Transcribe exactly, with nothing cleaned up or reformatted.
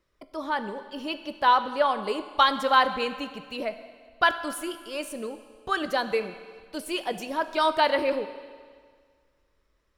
ਤੁਹਾਨੂੰ ਇਹ ਕਿਤਾਬ ਲਿਆਉਣ ਲਈ ਪੰਜ ਵਾਰ ਬੇਨਤੀ ਕੀਤੀ ਹੈ, ਪਰ ਤੁਸੀਂ ਇਸ ਨੂੰ ਭੁੱਲ ਜਾਂਦੇ ਹੋ। ਤੁਸੀਂ ਅਜਿਹਾ ਕਿਉਂ ਕਰ ਰਹੇ ਹੋ?